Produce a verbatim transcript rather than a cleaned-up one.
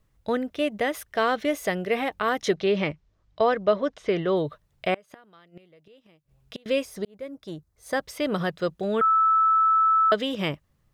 उनके दस काव्य संग्रह आ चुके हैं, और बहुत से लोग, ऐसा मानने लगे हैं, कि वे स्वीडन की, सबसे महत्वपूर्ण कवि हैं.